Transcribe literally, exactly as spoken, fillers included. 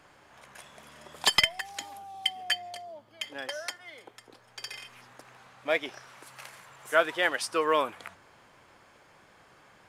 Nice. Mikey, grab the camera, still rolling.